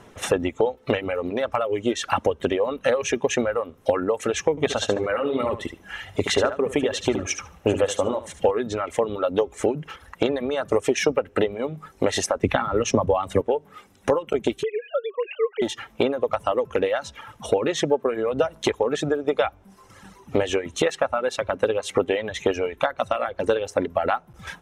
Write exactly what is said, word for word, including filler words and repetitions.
θετικό, με ημερομηνία παραγωγής από τριών έως είκοσι ημερών. Ολόφρεσκο και σας ενημερώνουμε ότι η ξηρά τροφή για σκύλους Svestonov Original Formula Dog Food είναι μια τροφή super premium με συστατικά αναλώσιμα από άνθρωπο. Πρώτο και κύριο είναι το καθαρό κρέας, χωρίς υποπροϊόντα και χωρίς συντηρητικά. Με ζωικές καθαρές ακατέργαστες πρωτεΐνες και ζωικά καθαρά ακατέργαστα λιπαρά,